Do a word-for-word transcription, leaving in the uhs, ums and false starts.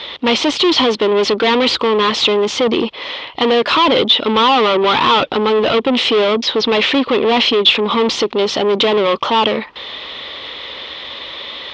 My sister's husband was a grammar school master in the city, and their cottage, a mile or more out among the open fields, was my frequent refuge from homesickness and the general clatter.